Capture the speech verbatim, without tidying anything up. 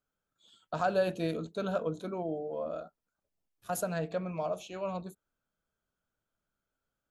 راح قال لي قالت ايه، قلت لها قلت له حسن هيكمل ما اعرفش ايه وانا هضيف.